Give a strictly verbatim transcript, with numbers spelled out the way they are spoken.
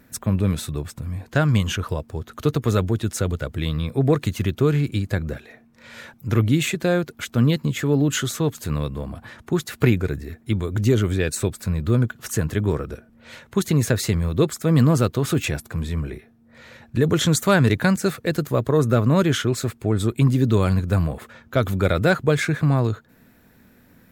в ском доме с удобствами. Там меньше хлопот, кто-то позаботится об отоплении, уборке территории и так далее. Другие считают, что нет ничего лучше собственного дома, пусть в пригороде, ибо где же взять собственный домик в центре города? Пусть и не со всеми удобствами, но зато с участком земли. Для большинства американцев этот вопрос давно решился в пользу индивидуальных домов, как в городах больших и малых,